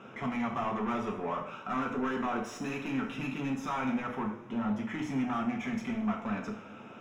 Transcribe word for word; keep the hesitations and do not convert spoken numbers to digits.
coming up out of the reservoir. I don't have to worry about it snaking or kinking inside and therefore uh, decreasing the amount of nutrients getting to my plants.